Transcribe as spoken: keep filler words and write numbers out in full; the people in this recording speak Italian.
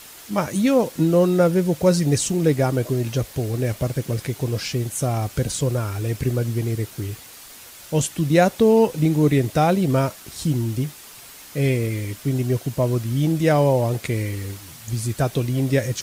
Ma io non avevo quasi nessun legame con il Giappone, a parte qualche conoscenza personale prima di venire qui. Ho studiato lingue orientali, ma hindi, e quindi mi occupavo di India, ho anche visitato l'India e